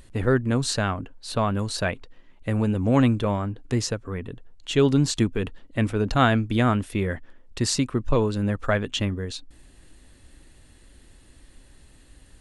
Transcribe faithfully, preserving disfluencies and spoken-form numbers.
They heard no sound, saw no sight, and when the morning dawned, they separated, chilled and stupid, and for the time beyond fear, to seek repose in their private chambers.